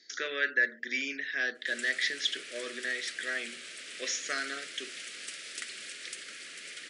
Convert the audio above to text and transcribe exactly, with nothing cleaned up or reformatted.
discovered that Green had connections to organized crime, Ossanna took